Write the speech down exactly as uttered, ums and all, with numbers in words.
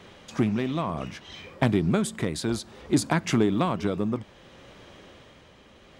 extremely large, and in most cases is actually larger than the